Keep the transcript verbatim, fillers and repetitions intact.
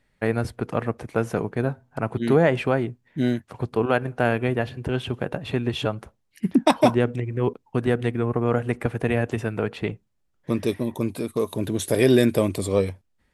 اي ناس بتقرب تتلزق وكده، انا كنت مم. واعي شويه. مم. فكنت اقول له يعني انت جاي لي عشان تغش وكده، شيل لي الشنطه. خد يا ابني جنيه، خد يا ابني جنيه وربع، روح للكافيتيريا هات لي سندوتشين. كنت كنت كنت مستغل انت وانت صغير.